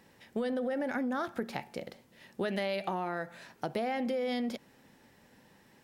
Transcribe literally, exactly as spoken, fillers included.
when the women are not protected, when they are abandoned.